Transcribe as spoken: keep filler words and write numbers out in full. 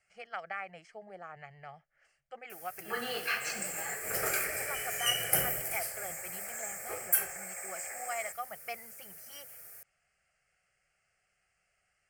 ให้เราได้ในช่วงเวลานั้นเนาะก็ไม่รู้ว่าเป็นเรื่องที่สำหรับสัปดาห์นี้นะคะที่แอบเกริ่นไปนิดนึงแล้วว่าเดี๋ยวจะมีตัวช่วยแล้วก็เหมือนเป็นสิ่งที่